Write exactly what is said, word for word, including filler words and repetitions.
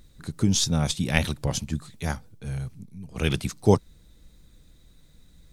kunstenaars die eigenlijk pas natuurlijk ja, uh, nog relatief kort